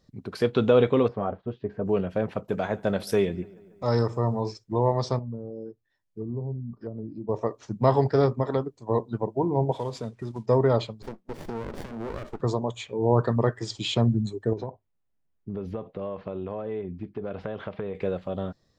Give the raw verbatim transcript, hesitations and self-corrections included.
انتوا كسبتوا الدوري كله بس ما عرفتوش تكسبونا، فاهم؟ فبتبقى حته نفسيه دي. ايوه فاهم قصدي، اللي هو مثلا آه، يقول لهم يعني يبقى ف- في دماغهم كده، دماغ لعيبه ليفربول اللي هم خلاص يعني كسبوا الدوري عشان وقع في كذا ماتش وهو كان مركز في الشامبيونز وكده، صح؟ بالظبط اه. فاللي هو ايه، دي بتبقى رسائل خفيه كده. فانا